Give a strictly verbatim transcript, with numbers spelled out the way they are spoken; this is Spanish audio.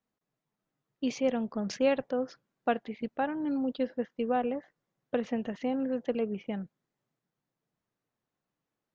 Hicieron conciertos, participaron en muchos festivales, presentaciones de televisión.